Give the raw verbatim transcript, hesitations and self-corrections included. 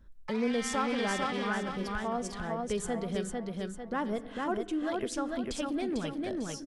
And when they saw the rabbit lying with his paws tied, they said to him, "Rabbit, how did you let yourself be taken in like this?"